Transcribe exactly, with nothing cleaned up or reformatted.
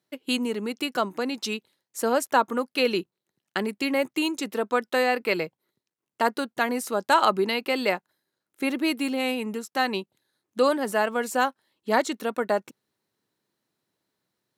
ही निर्मिती कंपनीची सहस्थापणूक केली आनी तिणें तीन चित्रपट तयार केले, तातूंत तांणी स्वता अभिनय केल्ल्या फिर भी दिल है हिंदुस्तानी दोन हजार वर्सा ह्या चित्रपटांतल्या